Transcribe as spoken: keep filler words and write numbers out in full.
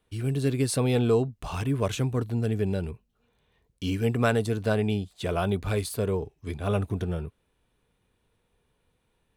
Event జరిగే సమయంలో భారీ వర్షం పడుతుందని విన్నాను. ఈవెంట్ మేనేజర్ దానిని ఎలా నిభాయిస్తారో వినాలనుకుంటున్నాను.